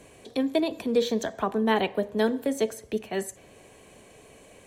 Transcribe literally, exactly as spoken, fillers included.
Infinite conditions are problematic with known physics because